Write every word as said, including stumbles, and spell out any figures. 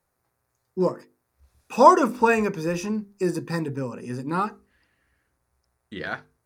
Look, part of playing a position is dependability, is it not? Yeah.